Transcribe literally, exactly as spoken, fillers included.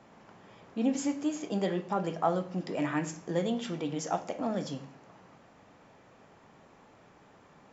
Universities in the Republic are looking to enhance learning through the use of technology.